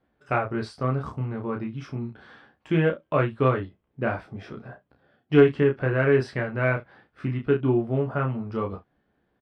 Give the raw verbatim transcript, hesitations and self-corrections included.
قبرستان خانوادگیشون توی آیگای دفن می شدن، جایی که پدر اسکندر فیلیپ دوم هم اونجا بود.